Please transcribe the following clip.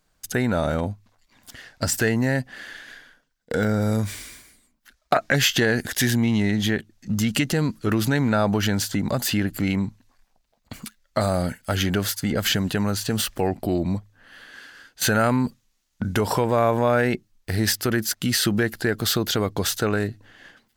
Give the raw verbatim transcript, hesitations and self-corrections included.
stejná, jo. A stejně uh, a ještě chci zmínit, že díky těm různým náboženstvím a církvím a, a židovství a všem těmhle těm spolkům se nám dochovávají historický subjekty, jako jsou třeba kostely,